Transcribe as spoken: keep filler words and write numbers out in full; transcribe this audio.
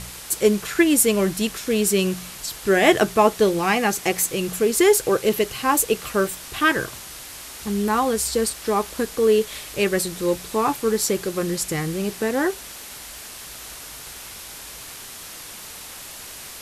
increasing or decreasing spread about the line as x increases, or if it has a curved pattern. And now let's just draw quickly a residual plot for the sake of understanding it better.